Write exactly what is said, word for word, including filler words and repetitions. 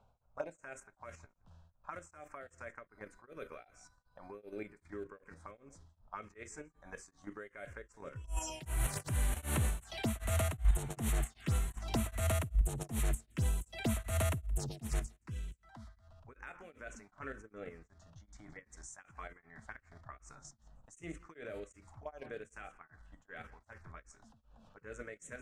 Let us ask the question, how does Sapphire stack up against Gorilla Glass? And will it lead to fewer broken phones? I'm Jason, and this is U-Break iFix Alert. With Apple investing hundreds of millions into G T Advance's Sapphire manufacturing process, it seems clear that we'll see quite a bit of Sapphire in future Apple tech devices. But does it make sense